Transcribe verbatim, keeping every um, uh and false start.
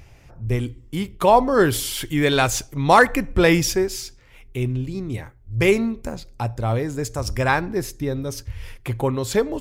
del e-commerce y de las marketplaces en línea. Ventas a través de estas grandes tiendas que conocemos